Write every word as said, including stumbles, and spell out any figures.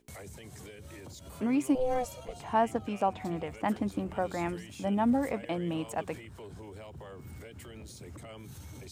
I think that it's in recent years, because of these alternative sentencing programs, the number of inmates at the people who help our veterans, they come, they